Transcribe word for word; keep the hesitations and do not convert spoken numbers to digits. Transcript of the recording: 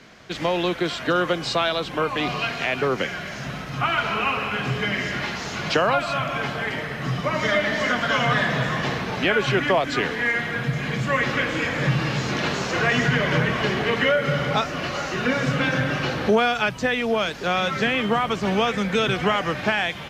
Mo Lucas, Gervin, Silas, Murphy, and Irving. Charles? Give us your thoughts here. Uh, well, I tell you what, uh, James Robinson wasn't good as Robert Pack.